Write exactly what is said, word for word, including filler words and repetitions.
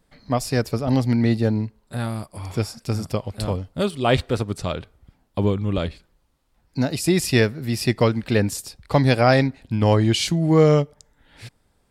machst du jetzt was anderes mit Medien. Ja, oh, das, das ja, ist doch auch ja. toll. Das ist leicht besser bezahlt, aber nur leicht. Na, ich sehe es hier, wie es hier golden glänzt. Komm hier rein, neue Schuhe.